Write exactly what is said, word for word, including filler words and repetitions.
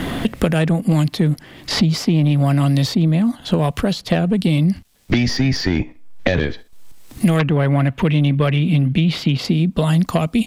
but I don't want to C C anyone on this email, so I'll press tab again. B C C, edit. Nor do I want to put anybody in B C C, blind copy.